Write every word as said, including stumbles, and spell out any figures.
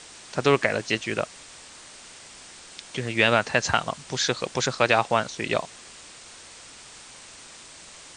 它都是改了结局的，就是原版太惨了，不适合不是合家欢，所以要。